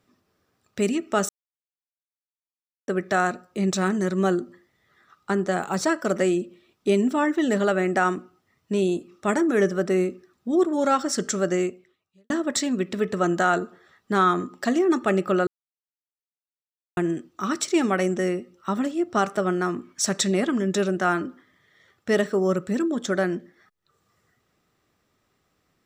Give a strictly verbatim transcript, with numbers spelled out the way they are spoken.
பெரியப்பா விட்டார் என்றான் நிர்மல். அந்த அஜாக்கிரதை என் வாழ்வில் நிகழ வேண்டாம். நீ படம் எழுதுவது, ஊர் ஊராக சுற்றுவது எல்லாவற்றையும் விட்டுவிட்டு வந்தால் நாம் கல்யாணம் பண்ணிக்கொள்ளலாம். அவன் ஆச்சரியமடைந்து அவளையே பார்த்த வண்ணம் சற்று நேரம் நின்றிருந்தான். பிறகு ஒரு பெருமூச்சுடன்,